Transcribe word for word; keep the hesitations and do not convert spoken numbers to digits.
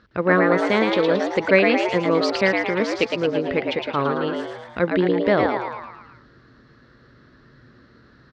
Around Los Angeles, the greatest and most characteristic moving picture colonies are being built.